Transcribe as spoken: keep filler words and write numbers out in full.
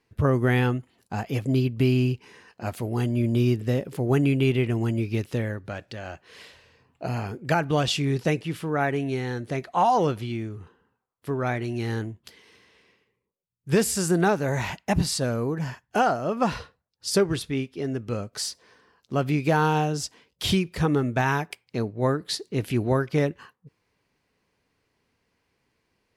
program uh, if need be uh, for when you need that, for when you need it and when you get there. But uh, uh, God bless you. Thank you for writing in. Thank all of you for writing in. This is another episode of Sober Speak in the Books. Love you guys. Keep coming back. It works if you work it.